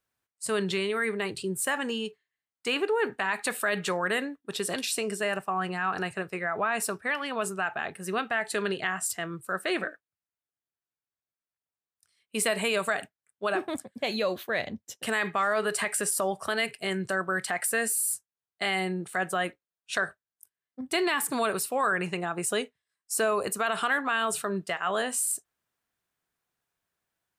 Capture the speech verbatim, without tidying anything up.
So in January of nineteen seventy, David went back to Fred Jordan, which is interesting because they had a falling out and I couldn't figure out why. So apparently it wasn't that bad because he went back to him and he asked him for a favor. He said, hey, yo, Fred, what up? Hey, yo, friend. Can I borrow the Texas Soul Clinic in Thurber, Texas? And Fred's like, sure. Didn't ask him what it was for or anything, obviously. So it's about one hundred miles from Dallas.